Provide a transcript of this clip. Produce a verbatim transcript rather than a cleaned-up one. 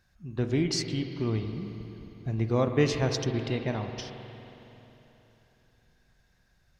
The weeds keep growing and the garbage has to be taken out.